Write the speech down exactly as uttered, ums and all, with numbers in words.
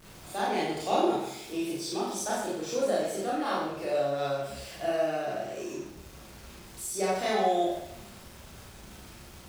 Femme et un autre homme, et effectivement qu'il se passe quelque chose avec cet homme-là. Donc, euh, euh, si après on,